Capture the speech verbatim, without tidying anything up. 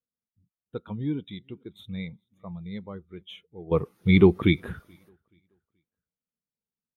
The community took its name from a nearby bridge over Meadow Creek.